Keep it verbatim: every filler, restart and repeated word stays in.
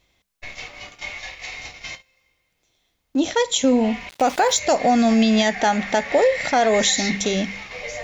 Не хочу. Пока что он у меня там такой хорошенький.